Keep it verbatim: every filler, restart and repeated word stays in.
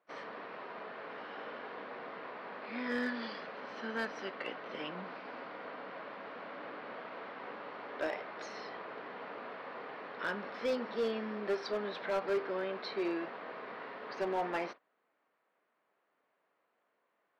And so that's a good thing. But I'm thinking this one is probably going to, because I'm on my